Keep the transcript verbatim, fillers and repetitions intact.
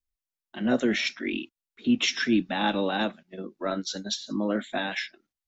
Another street, Peachtree Battle Avenue, runs in a similar fashion.